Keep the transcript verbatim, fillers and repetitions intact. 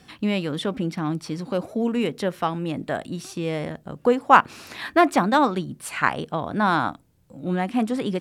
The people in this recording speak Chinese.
因为有的时候平常其实会忽略这方面的一些呃规划。那讲到理财哦，那我们来看就是一个